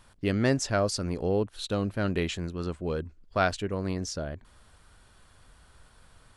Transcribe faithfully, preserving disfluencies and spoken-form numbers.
The immense house on the old stone foundations was of wood, plastered only inside.